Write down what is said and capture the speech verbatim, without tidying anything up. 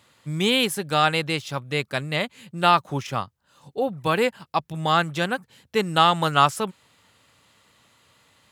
में इस गाने दे शब्दें कन्नै नाखुश आं। ओह् बड़े अपमानजनक ते नामनासब न।